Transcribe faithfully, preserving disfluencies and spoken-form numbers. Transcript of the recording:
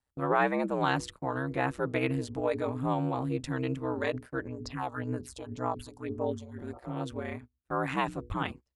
Arriving at the last corner, Gaffer bade his boy go home while he turned into a red-curtained tavern that stood dropsically bulging over the causeway for half a pint.